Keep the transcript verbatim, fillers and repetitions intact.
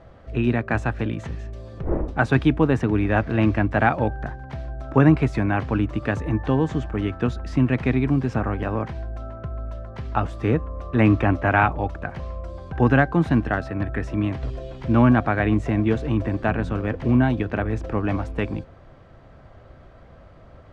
e ir a casa felices. A su equipo de seguridad le encantará Okta. Pueden gestionar políticas en todos sus proyectos sin requerir un desarrollador. A usted le encantará Okta. Podrá concentrarse en el crecimiento, no en apagar incendios e intentar resolver una y otra vez problemas técnicos.